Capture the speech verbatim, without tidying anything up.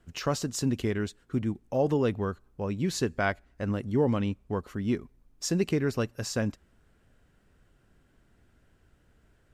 of trusted syndicators who do all the legwork while you sit back and let your money work for you. Syndicators like Ascent